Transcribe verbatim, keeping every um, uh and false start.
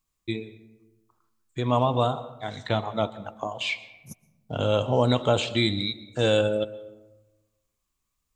فيما مضى يعني كان هناك نقاش، آه، هو نقاش ديني، آه،